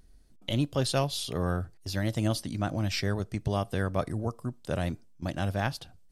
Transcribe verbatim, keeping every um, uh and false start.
Any place else, or is there anything else that you might want to share with people out there about your work group that I might not have asked?